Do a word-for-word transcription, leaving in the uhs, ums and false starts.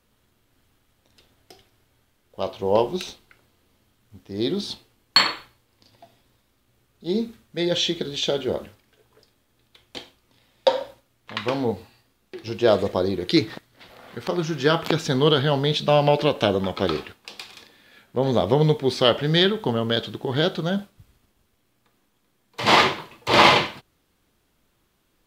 Quatro ovos inteiros. E meia xícara de chá de óleo. Então, vamos judiar do aparelho aqui. Eu falo judiar porque a cenoura realmente dá uma maltratada no aparelho. Vamos lá, vamos no pulsar primeiro, como é o método correto, né?